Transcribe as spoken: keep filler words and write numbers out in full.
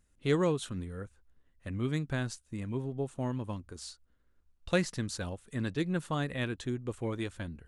He arose from the earth, and moving past the immovable form of Uncas, placed himself in a dignified attitude before the offender.